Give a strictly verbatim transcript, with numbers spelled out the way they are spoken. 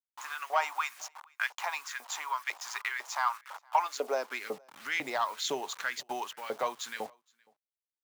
and away wins. Uh, Kennington two one victors at Erith Town. Hollands and Blair beat a really out of sorts K Sports by a goal to nil.